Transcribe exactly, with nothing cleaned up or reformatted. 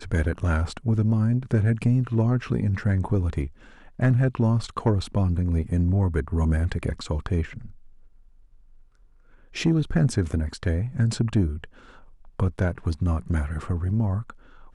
to bed at last with a mind that had gained largely in tranquillity and had lost correspondingly in morbid romantic exaltation. She was pensive the next day and subdued, but that was not matter for remark,